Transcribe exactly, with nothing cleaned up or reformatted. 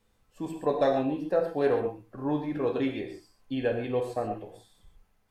Sus protagonistas fueron Rudy Rodríguez y Danilo Santos.